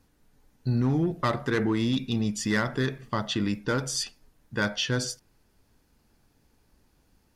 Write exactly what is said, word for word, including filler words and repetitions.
Nu ar trebui inițiate facilități de acest